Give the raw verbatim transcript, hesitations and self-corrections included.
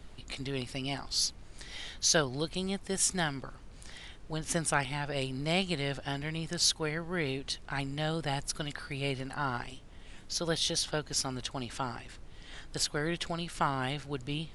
you can do anything else. So looking at this number, when since I have a negative underneath a square root, I know that's going to create an I. So let's just focus on the twenty-five. The square root of twenty-five would be